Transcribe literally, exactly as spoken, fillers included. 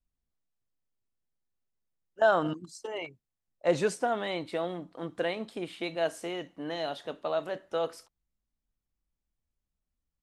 Não, não sei. É justamente, é um, um trem que chega a ser, né? Acho que a palavra é tóxico.